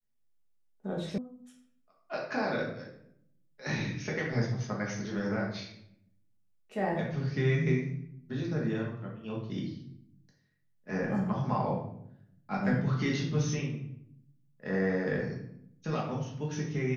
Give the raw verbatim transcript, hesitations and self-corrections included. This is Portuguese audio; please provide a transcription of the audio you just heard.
Acho que Ah, cara, você quer minha resposta honesta de verdade? É quero. porque vegetariano pra mim é ok. É Aham, normal. Até aham, porque, tipo assim, é, sei lá, vamos supor que você quer